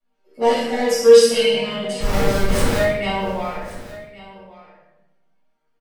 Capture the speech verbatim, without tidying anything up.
Lifeguards were standing on the shore, staring at the water.